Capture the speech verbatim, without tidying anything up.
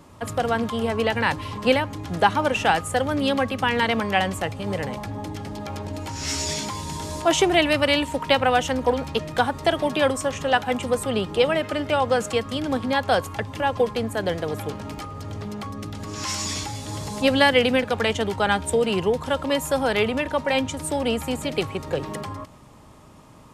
परवानगी घ्यावी लागणार। गेल्या दहा वर्षात सर्व नियम अटी पाळणाऱ्या मंडळांसाठी निर्णय। पश्चिम रेल्वेवरील फुकट्या प्रवाशांकडून एकाहत्तर कोटी अडुसष्ट लाखांची वसुली। केवळ एप्रिल ते ऑगस्ट या तीन महिन्यातच अठरा कोटींचा दंड वसूल। येवला रेडीमेड कपड्याच्या दुकानात चोरी, रोख रकमेसह रेडीमेड कपड्यांची चोरी, सीसीटीव्हीत कैद।